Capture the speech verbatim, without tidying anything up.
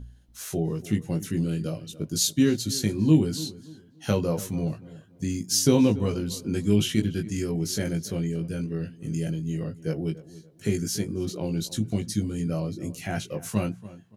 for three point three million dollars. But the Spirits of Saint Louis held out for more. The Silner brothers negotiated a deal with San Antonio, Denver, Indiana, New York that would pay the Saint Louis owners two point two million dollars in cash up front